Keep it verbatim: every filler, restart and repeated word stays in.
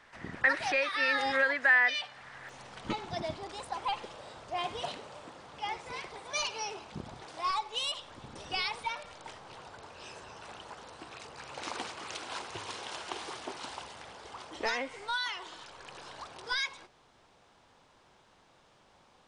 I'm shaking really bad. I'm gonna do this, okay? Ready? Get set, ready. Ready? Get set. Nice. More. What?